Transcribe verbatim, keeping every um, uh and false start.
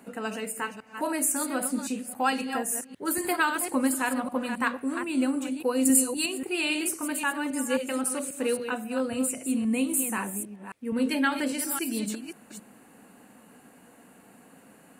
porque ela já estava começando a sentir cólicas. Os internautas começaram a comentar um milhão de coisas e entre eles começaram a dizer que ela sofreu a violência e nem sabe. E uma internauta disse o seguinte: